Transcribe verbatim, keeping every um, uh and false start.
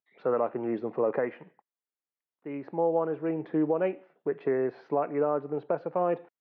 so that I can use them for location. The small one is reading to one eighth, which is slightly larger than specified,